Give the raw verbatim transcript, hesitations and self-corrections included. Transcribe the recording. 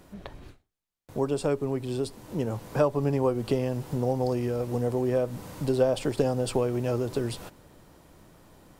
We're just hoping we can just, you know, help them any way we can. Normally, uh, whenever we have disasters down this way, we know that there's